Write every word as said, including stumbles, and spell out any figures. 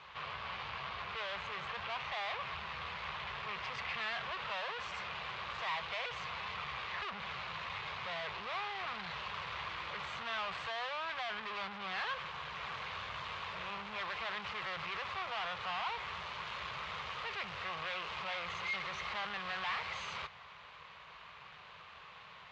This is the buffet, which is currently closed. Sad face. But yeah, it smells so lovely in here. And in here we're coming to the beautiful waterfall. It's a great place to just come and relax.